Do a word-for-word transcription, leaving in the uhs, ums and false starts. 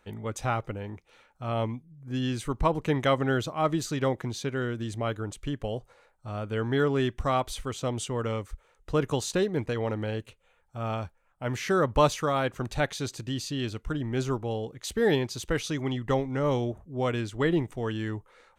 what's happening. Um, these Republican governors obviously don't consider these migrants people. Uh, they're merely props for some sort of political statement they want to make. Uh, I'm sure a bus ride from Texas to D C is a pretty miserable experience, especially when you don't know what is waiting for you